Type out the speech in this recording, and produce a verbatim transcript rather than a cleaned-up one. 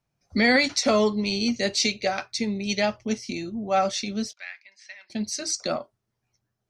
Mary told me that she got to meet up with you while she was back in San Francisco.